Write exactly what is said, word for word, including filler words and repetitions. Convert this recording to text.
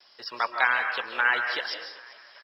สำหรับการจำหน่ายเจ็ด